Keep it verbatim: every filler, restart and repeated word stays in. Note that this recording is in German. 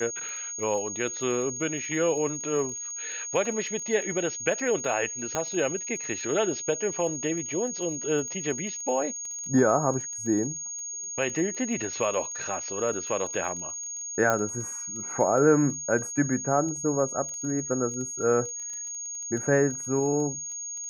Ja, und jetzt äh, bin ich hier und äh, wollte mich mit dir über das Battle unterhalten. Das hast du ja mitgekriegt, oder? Das Battle von Davy Jones und äh, T J Beast Boy Ja, habe ich gesehen. bei Diltily. Das war doch krass, oder? Das war doch der Hammer. Ja, das ist vor allem als Debütant sowas abzuliefern, das ist, äh, mir fällt so